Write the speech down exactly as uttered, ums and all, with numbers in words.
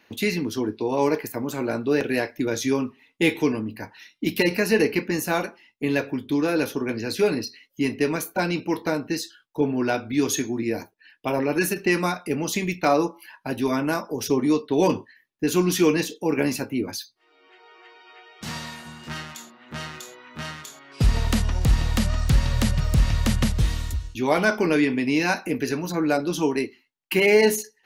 muchísimo, sobre todo ahora que estamos hablando de reactivación económica. ¿Y qué hay que hacer? Hay que pensar en la cultura de las organizaciones y en temas tan importantes como la bioseguridad. Para hablar de este tema hemos invitado a Joana Osorio Tobón, de Soluciones Organizativas. Joana, con la bienvenida, empecemos hablando sobre qué es